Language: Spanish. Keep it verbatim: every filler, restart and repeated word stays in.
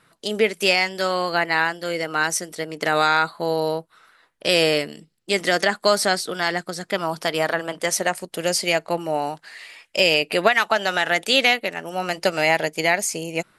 invirtiendo, ganando y demás entre mi trabajo em, y entre otras cosas, una de las cosas que me gustaría realmente hacer a futuro sería como eh, que bueno, cuando me retire, que en algún momento me voy a retirar, sí,